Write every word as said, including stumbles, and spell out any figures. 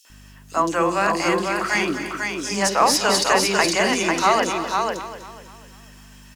Moldova, and Ukraine. He has also studied identity politics.